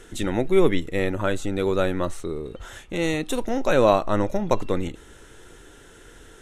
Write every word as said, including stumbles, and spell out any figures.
日の木曜日の配信でございます。えー、ちょっと今回はあのコンパクトに